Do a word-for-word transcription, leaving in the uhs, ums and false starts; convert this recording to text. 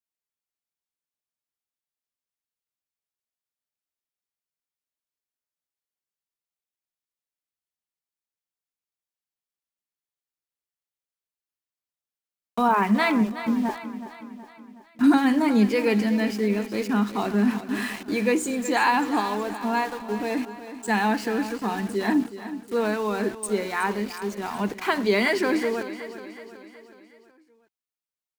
哇，那你真的，那你这个真的是一个非常好的一个兴趣爱好，我从来都不会想要收拾房间作为我解压的事项，我看别人收拾我。